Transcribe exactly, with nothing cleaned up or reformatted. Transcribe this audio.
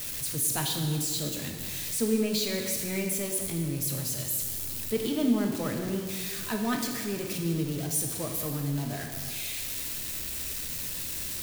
with special needs children, so we may share experiences and resources. But even more importantly, I want to create a community of support for one another.